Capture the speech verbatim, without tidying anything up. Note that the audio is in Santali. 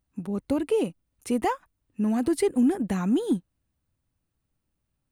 ᱵᱚᱛᱚᱨ ᱜᱮ ? ᱪᱮᱫᱟᱜ ? ᱱᱚᱶᱟ ᱫᱚ ᱪᱮᱫ ᱩᱱᱟᱹᱜ ᱫᱟᱢᱤ ?